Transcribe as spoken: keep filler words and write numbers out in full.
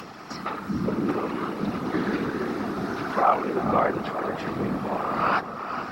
Probably the garbage collection.